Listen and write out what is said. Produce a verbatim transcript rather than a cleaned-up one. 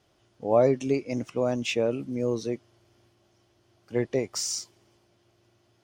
Widely influential music critics.